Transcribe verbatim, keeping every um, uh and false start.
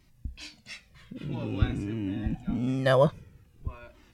What was it, man? Noah.